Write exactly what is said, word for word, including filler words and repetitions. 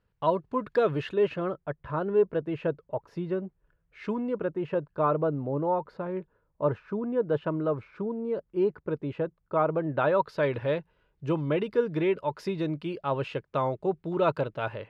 Output का विश्लेषण अट्ठानवे प्रतिशत ऑक्सीजन, शून्य प्रतिशत कार्बन मोनोऑक्साइड और शून्य दशमलव शून्य एक प्रतिशत कार्बन डाइऑक्साइड है जो मेडिकल ग्रेड ऑक्सीजन की आवश्यकताओं को पूरा करता है।